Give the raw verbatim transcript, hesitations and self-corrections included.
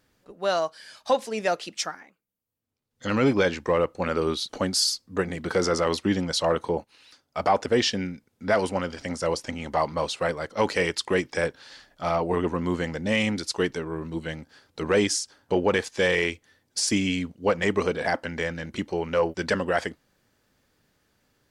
will. Hopefully they'll keep trying. And I'm really glad you brought up one of those points, Brittany, because as I was reading this article about Devation, that was one of the things I was thinking about most, right? Like, okay, it's great that uh, we're removing the names. It's great that we're removing the race. But what if they see what neighborhood it happened in and people know the demographic